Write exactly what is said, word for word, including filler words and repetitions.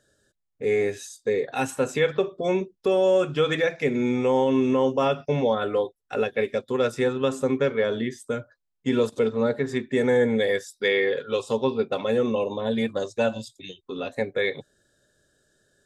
Este, hasta cierto punto, yo diría que no, no va como a lo, a la caricatura, sí es bastante realista. Y los personajes sí tienen este, los ojos de tamaño normal y rasgados, como pues, la gente